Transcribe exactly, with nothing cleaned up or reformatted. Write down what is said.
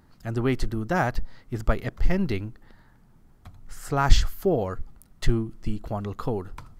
And the way to do that is by appending slash four to the quandl code.